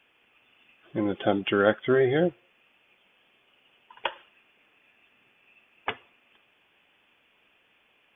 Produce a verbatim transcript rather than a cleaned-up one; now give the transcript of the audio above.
in the temp directory here.